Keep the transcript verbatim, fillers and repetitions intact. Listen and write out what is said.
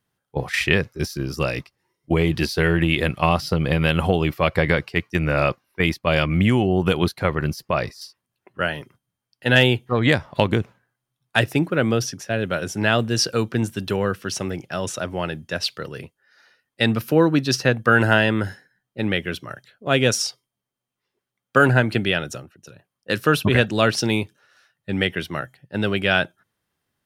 well, shit, this is like way desserty and awesome. And then, holy fuck, I got kicked in the face by a mule that was covered in spice. Right. And I... Oh, yeah, all good. I think what I'm most excited about is now this opens the door for something else I've wanted desperately. And before we just had Bernheim and Maker's Mark. Well, I guess Bernheim can be on its own for today. At first we okay. had Larceny and Maker's Mark. And then we got